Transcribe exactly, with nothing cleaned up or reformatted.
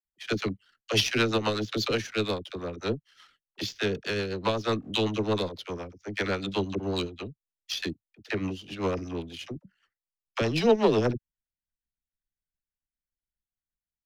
İşte, atıyorum aşure zamanı, işte, mesela aşure dağıtıyorlardı. İşte, eee, bazen dondurma dağıtıyorlardı. Genelde dondurma oluyordu. İşte, temmuz civarında olduğu için. Bence olmalı. Hani